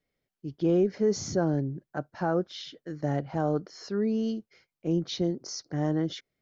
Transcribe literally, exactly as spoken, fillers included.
He gave his son a pouch that held three ancient Spanish